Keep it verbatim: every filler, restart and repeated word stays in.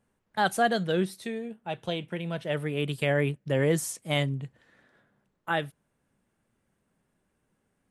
Outside of those two, I played pretty much every A D carry there is, and I've